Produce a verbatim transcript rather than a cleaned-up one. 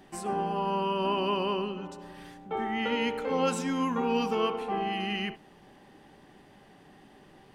Exalt, because you rule the people.